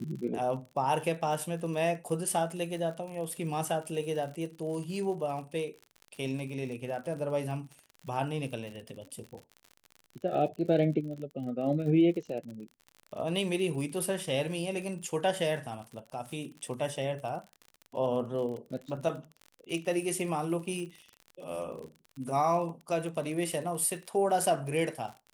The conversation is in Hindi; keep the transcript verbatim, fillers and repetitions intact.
पार्क है पास में, तो मैं खुद साथ लेके जाता हूँ या उसकी माँ साथ लेके जाती है, तो ही वो वहाँ पे खेलने के लिए लेके जाते हैं, अदरवाइज हम बाहर नहीं निकलने देते बच्चे को। अच्छा, आपकी पेरेंटिंग मतलब कहाँ, गाँव में हुई है कि शहर में हुई? अ, नहीं, मेरी हुई तो सर शहर में ही है, लेकिन छोटा शहर था, मतलब काफी छोटा शहर था। और अच्छा। मतलब एक तरीके से मान लो कि गांव का जो परिवेश है ना, उससे थोड़ा सा अपग्रेड था।